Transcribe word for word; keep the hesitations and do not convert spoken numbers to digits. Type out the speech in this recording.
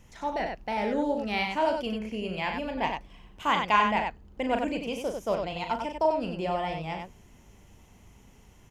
ชอบแบบแปรรูปไงถ้าเรากินคลีนเงี้ยที่มันแบบผ่านการแบบเป็นวัตถุดิบที่สดๆอะไรเงี้ยเอาแค่ต้มอย่างเดียวอะไรเงี้ย